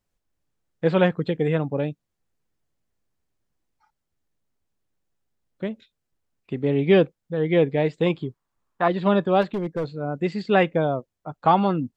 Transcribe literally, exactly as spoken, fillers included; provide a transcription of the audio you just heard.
Eso les escuché que dijeron por ahí. Okay. Okay, very good. Very good, guys. Thank you. I just wanted to ask you because uh, this is like a, a common